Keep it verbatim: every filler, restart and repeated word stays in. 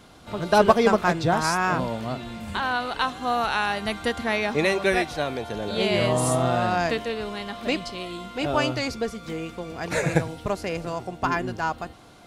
Handa ba kayo mag-adjust? Oo nga. Um, ako, uh, nagtatry ako. In-encourage namin sila lang. Yes. Ayun. Tutulungan ako may, ni Jay. May pointers ba si Jay kung ano ba yung proseso, kung paano dapat